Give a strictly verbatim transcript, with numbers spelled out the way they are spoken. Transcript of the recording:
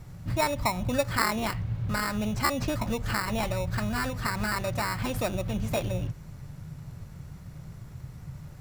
เพื่อนของคุณลูกค้าเนี่ยมาเมนชั่นชื่อของลูกค้าเนี่ยเดี๋ยวครั้งหน้าลูกค้ามาเราจะให้ส่วนลดเป็นพิเศษเลย